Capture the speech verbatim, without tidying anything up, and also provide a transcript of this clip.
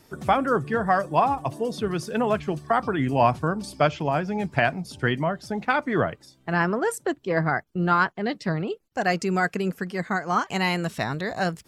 Founder of Gearhart Law, a full-service intellectual property law firm specializing in patents, trademarks, and copyrights. And I'm Elizabeth Gearhart, not an attorney, but I do marketing for Gearhart Law, and I am the founder of